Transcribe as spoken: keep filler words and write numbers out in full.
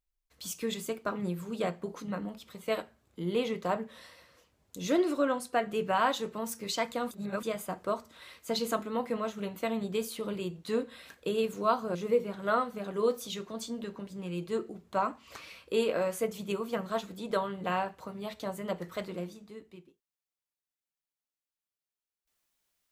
puisque je sais que parmi vous, il y a beaucoup de mamans qui préfèrent les jetables. Je ne relance pas le débat, je pense que chacun vit à sa porte. Sachez simplement que moi je voulais me faire une idée sur les deux et voir je vais vers l'un, vers l'autre, si je continue de combiner les deux ou pas. Et euh, cette vidéo viendra, je vous dis, dans la première quinzaine à peu près de la vie de bébé.